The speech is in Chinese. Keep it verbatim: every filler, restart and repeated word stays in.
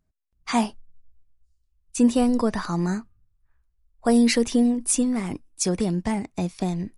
嗨，今天过得好吗？欢迎收听今晚九点半 F M，